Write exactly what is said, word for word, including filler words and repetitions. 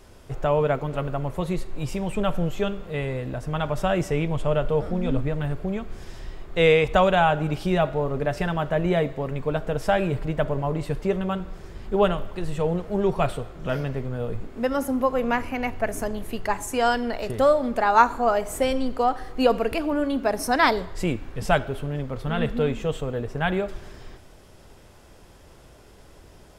esta obra contra Metamorfosis. Hicimos una función eh, la semana pasada y seguimos ahora todo junio, los viernes de junio. Eh, esta obra dirigida por Graciana Matalía y por Nicolás Terzaghi, escrita por Mauricio Stirnemann. Y bueno, qué sé yo, un, un lujazo realmente que me doy. Vemos un poco imágenes, personificación, sí. eh, todo un trabajo escénico, digo, porque es un unipersonal. Sí, exacto, es un unipersonal, uh-huh. Estoy yo sobre el escenario.